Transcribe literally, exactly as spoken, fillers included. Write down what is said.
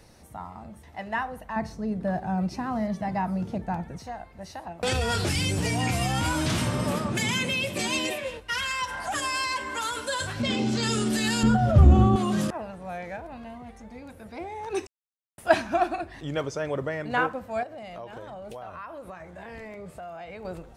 songs. And that was actually the um, challenge that got me kicked off the show. The show. Many days I've cried from the things you do. I was like, I don't know what to do with the band. So, you never sang with a band before? Not before then, okay. No. Wow. So I was like, dang. So it was